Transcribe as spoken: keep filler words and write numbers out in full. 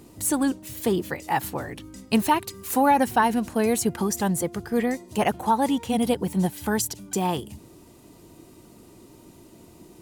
absolute favorite F word. In fact, four out of five employers who post on ZipRecruiter get a quality candidate within the first day.